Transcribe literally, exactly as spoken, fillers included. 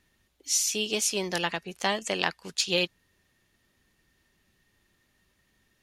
Sigue siendo la capital de la Cuchillería.